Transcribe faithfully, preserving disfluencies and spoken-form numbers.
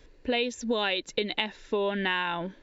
Place white in f four now.